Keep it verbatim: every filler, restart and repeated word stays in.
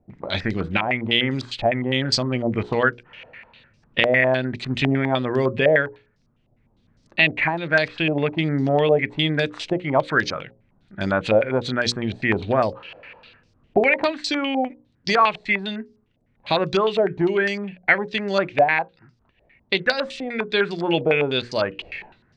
I think it was nine games, ten games, something of the sort, and continuing on the road there, and kind of actually looking more like a team that's sticking up for each other. And that's a, that's a nice thing to see as well. But when it comes to the offseason, how the Bills are doing, everything like that, it does seem that there's a little bit of this, like,